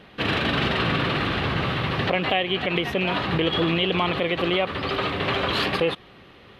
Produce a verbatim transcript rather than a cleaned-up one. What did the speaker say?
Front tyre की condition बिल्कुल नील मान करके चलिए आप।